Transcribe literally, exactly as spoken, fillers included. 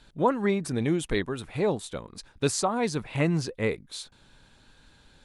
One reads in the newspapers of hailstones the size of hens' eggs.